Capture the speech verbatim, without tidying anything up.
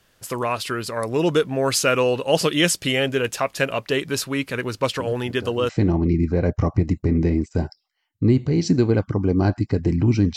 The rosters are a little bit more settled. Also, E S P N did a top ten update this week. I think it was Buster Olney did the list. Fenomeni di vera e propria dipendenza. Nei paesi dove la problematica dell'uso